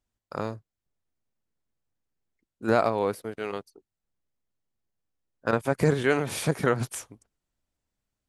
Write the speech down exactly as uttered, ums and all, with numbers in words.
اه. لا هو اسمه جون واتسون. انا فاكر جون، مش فاكر واتسون.